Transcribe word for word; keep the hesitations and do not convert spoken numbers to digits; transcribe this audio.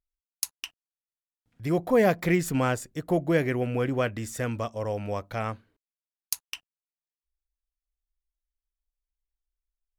Thigũkũ ya Christmas ĩkũngũyagĩrwo mweri wa December oro mwaka.